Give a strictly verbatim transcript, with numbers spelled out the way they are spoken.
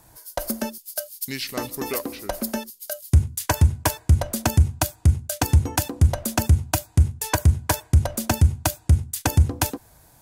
Nishland Production.